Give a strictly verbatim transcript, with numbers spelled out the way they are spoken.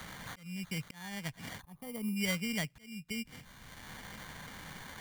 nécessaire afin d'améliorer la qualité